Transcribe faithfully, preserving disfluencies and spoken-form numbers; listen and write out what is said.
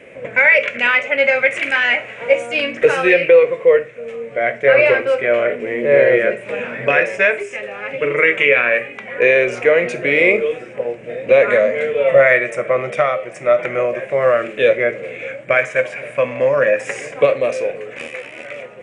Alright, now I turn it over to my esteemed this colleague. This is the umbilical cord. Back down, oh, yeah, don't scale it. We ain't there yet. Biceps brachii is going to be that guy. Right, it's up on the top. It's not the middle of the forearm. Yeah. Good. Biceps femoris. Butt muscle.